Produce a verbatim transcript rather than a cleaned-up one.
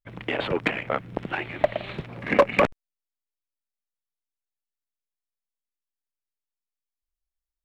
Yes, okay. Uh, Thank you.